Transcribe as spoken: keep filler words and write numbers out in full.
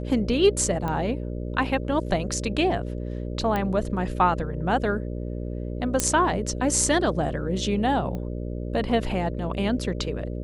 "Indeed," said I, "I have no thanks to give, till I am with my father and mother. And besides, I sent a letter, as you know, but have had no answer to it."